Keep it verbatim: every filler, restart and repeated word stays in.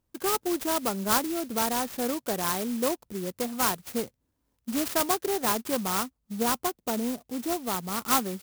દુર્ગા પૂજા બંગાળીઓ દ્વારા શરૂ કરાયેલ લોકપ્રિય તહેવાર છે, જે સમગ્ર રાજ્યમાં વ્યાપકપણે ઉજવવામાં આવે